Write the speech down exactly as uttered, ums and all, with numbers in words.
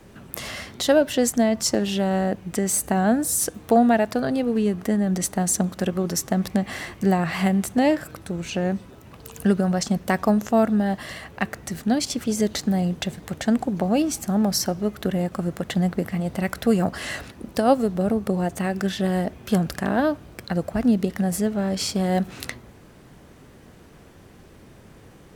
Trzeba przyznać, że dystans półmaratonu nie był jedynym dystansem, który był dostępny dla chętnych, którzy lubią właśnie taką formę aktywności fizycznej czy wypoczynku, bo i są osoby, które jako wypoczynek bieganie traktują. Do wyboru była także piątka, a dokładnie bieg nazywa się